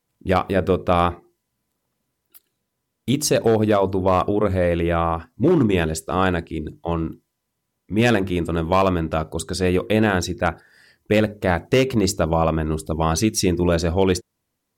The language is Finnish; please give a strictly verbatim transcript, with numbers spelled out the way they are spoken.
Ja, ja tota, itseohjautuvaa urheilijaa mun mielestä ainakin on mielenkiintoinen valmentaa, koska se ei ole enää sitä pelkkää teknistä valmennusta, vaan sitten siinä tulee se holistinen